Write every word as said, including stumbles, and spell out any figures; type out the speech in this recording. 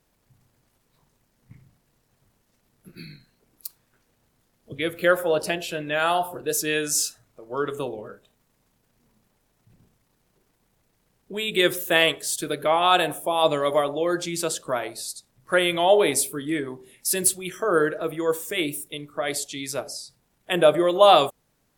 We'll give careful attention now, for this is the word of the Lord. We give thanks to the God and Father of our Lord Jesus Christ, praying always for you, since we heard of your faith in Christ Jesus and of your love